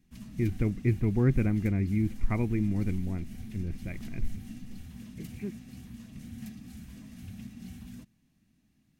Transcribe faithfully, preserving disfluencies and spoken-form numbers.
is the is the word that I'm going to use probably more than once in this segment. It's just